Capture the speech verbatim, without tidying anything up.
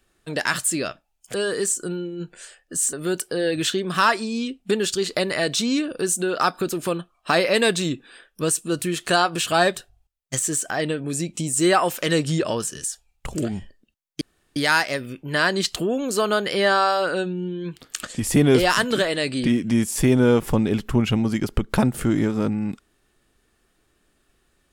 der achtziger. Äh, ist ein, es wird äh, geschrieben H I N R G, ist eine Abkürzung von High Energy, was natürlich klar beschreibt, es ist eine Musik, die sehr auf Energie aus ist. Drogen. Ja, er, na, nicht Drogen, sondern eher, ähm, die Szene eher ist, andere Energie. Die, die Szene von elektronischer Musik ist bekannt für ihren